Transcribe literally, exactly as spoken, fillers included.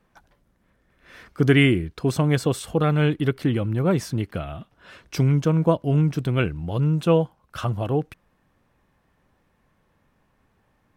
그들이 도성에서 소란을 일으킬 염려가 있으니까 중전과 옹주 등을 먼저 강화로